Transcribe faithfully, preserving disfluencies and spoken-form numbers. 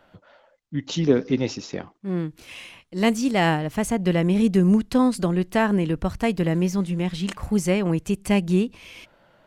utile et nécessaire. Mmh. Lundi, la, la façade de la mairie de Moutances dans le Tarn et le portail de la maison du maire Gilles Crouzet ont été tagués.